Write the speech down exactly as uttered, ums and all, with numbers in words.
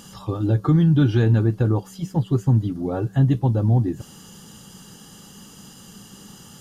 La commune de Gênes avait alors six cent soixante-dix voiles, indépendamment des